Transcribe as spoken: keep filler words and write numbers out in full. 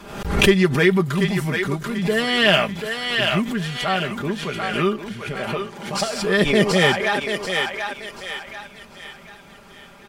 Can you blame a gooper for gooping? Damn. Damn. The goopers are trying to goop a little. Shit.